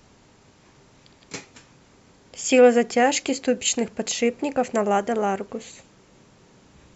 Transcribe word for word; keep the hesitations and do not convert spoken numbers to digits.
сила затяжки ступичных подшипников на лада ларгус